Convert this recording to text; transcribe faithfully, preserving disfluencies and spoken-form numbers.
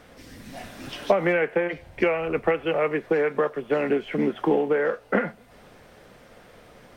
I mean, I think uh, the president obviously had representatives from the school there.